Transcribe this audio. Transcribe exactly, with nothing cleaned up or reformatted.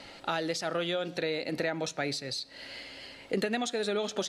al desarrollo entre, entre ambos países. Entendemos que, desde luego, es positivo